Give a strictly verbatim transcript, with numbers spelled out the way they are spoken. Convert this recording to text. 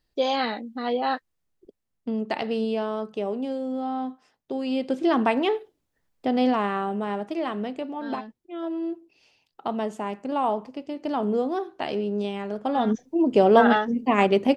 Yeah, hay á. Ừ, tại vì ờ, kiểu như ờ, tôi tôi thích làm bánh á, cho nên là mà, mà thích làm mấy cái món bánh Ừ. um, ờ, mà xài cái lò cái cái cái cái lò nướng á, tại vì nhà là có lò Ừ. nướng mà kiểu lâu À, ngày à. không xài để thấy